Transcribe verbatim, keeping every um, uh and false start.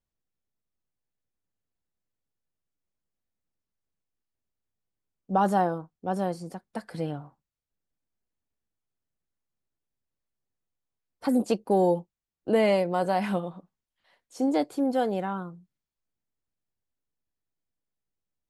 맞아요. 맞아요. 진짜 딱 그래요. 사진 찍고. 네, 맞아요. 진짜 팀전이랑.